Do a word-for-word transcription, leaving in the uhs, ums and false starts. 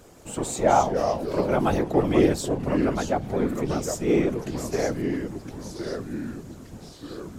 social, programa Recomeço, programa de apoio financeiro que serve